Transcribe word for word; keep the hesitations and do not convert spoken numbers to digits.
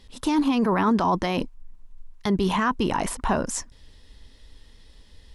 He can't hang around all day and be happy, I suppose.